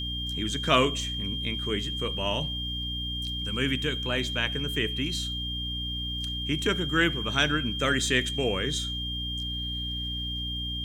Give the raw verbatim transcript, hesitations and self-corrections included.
he was a coach in, in collegiate football. The movie took place back in the fifties. He took a group of one hundred thirty-six boys